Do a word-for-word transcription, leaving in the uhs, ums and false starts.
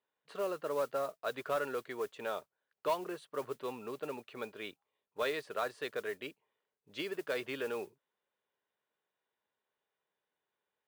సంవత్సరాల తర్వాత అధికారంలోకి వచ్చిన కాంగ్రెస్ ప్రభుత్వం నూతన ముఖ్యమంత్రి వైఎస్ రాజశేఖర్ రెడ్డి జీవిత ఖైదీలను